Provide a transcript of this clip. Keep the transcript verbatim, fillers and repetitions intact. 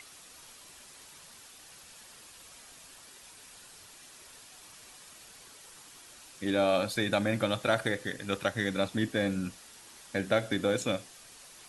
Y lo, sí, también con los trajes que, los trajes que transmiten el tacto y todo eso.